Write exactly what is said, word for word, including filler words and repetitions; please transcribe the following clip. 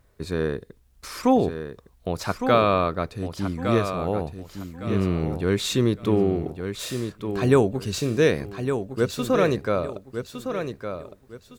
이제 프로 이제 어, 작가가 되기 어, 작가가 위해서, 되기 위해서 음, 열심히 또 음, 열심히 또 달려오고 계신데 달려오고 웹소설하니까 웹소설하니까 웹소설